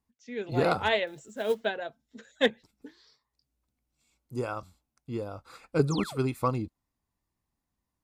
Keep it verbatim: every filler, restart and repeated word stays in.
She was like, yeah. I am so fed up. Yeah, yeah. And what's really funny